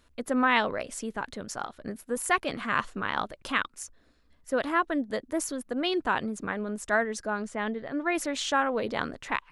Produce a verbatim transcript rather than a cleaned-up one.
It's a mile race, he thought to himself, and it's the second half mile that counts. So it happened that this was the main thought in his mind when the starter's gong sounded and the racers shot away down the track.